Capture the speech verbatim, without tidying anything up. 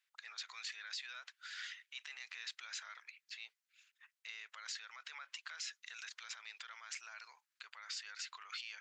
que no se considera ciudad, y tenía que desplazarme, ¿sí? Eh, para estudiar matemáticas el desplazamiento era más largo que para estudiar psicología.